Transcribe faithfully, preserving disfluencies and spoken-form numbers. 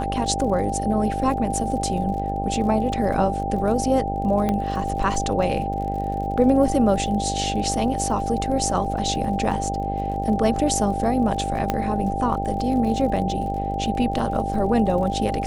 catch the words and only fragments of the tune, which reminded her of "The roseate morn hath passed away." Brimming with emotion, she sang it softly to herself as she undressed, and blamed herself very much for ever having thought that dear Major Benjy. She peeped out of her window when she had